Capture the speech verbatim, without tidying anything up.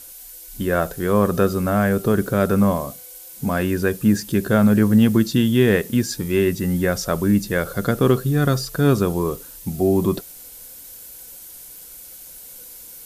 Я твердо знаю только одно. Мои записки канули в небытие, и сведения о событиях, о которых я рассказываю, будут